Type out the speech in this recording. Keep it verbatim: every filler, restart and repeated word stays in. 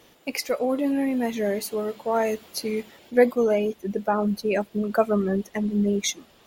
Extraordinary measures were required to regulate the bounty of the government and the nation.